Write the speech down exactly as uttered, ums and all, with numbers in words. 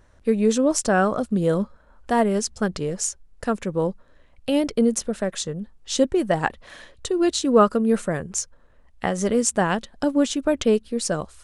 Your usual style of meal, that is plenteous, comfortable, and in its perfection, should be that to which you welcome your friends, as it is that of which you partake yourself.